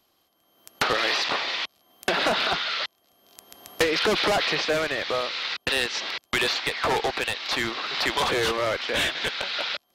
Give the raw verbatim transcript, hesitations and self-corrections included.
Christ. It's good practice though, isn't it? But it is. We just get caught up in it too too much. Too much, yeah.